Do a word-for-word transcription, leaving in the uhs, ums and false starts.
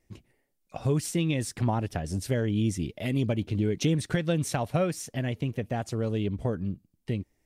hosting is commoditized. It's very easy. Anybody can do it. James Cridland self-hosts, and I think that that's a really important thing.